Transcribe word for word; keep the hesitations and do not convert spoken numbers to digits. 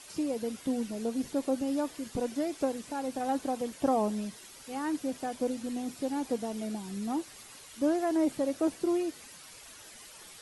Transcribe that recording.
Sì, è del tunnel, l'ho visto con i miei occhi, il progetto risale tra l'altro a Veltroni e anzi è stato ridimensionato da Menanno. Dovevano essere costruiti